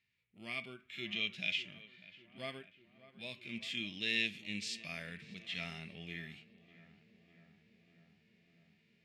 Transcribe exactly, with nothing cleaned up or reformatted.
Robert Cujo Teschner. Robert, welcome to Live Inspired with John O'Leary.